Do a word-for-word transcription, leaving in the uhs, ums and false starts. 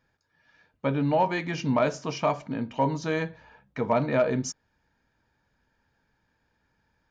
Bei den norwegischen Meisterschaften in Tromsø gewann er im